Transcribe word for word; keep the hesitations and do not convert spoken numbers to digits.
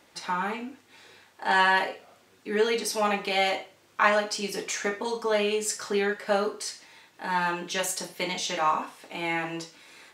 time. Uh, you really just want to get, I like to use a triple glaze clear coat um, just to finish it off, and